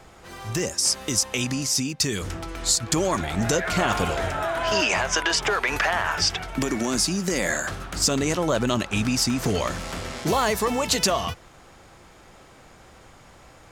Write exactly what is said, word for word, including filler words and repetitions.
This is A B C two, storming the Capitol. He has a disturbing past. But was he there? Sunday at eleven on A B C four. Live from Wichita.